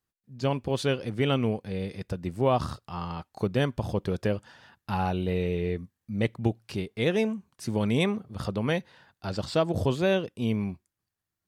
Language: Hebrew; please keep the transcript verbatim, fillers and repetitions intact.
ג'ון פרושלר הביא לנו uh, את הדיווח הקודם פחות או יותר על uh, מקבוק אירים, צבעוניים וכדומה, אז עכשיו הוא חוזר עם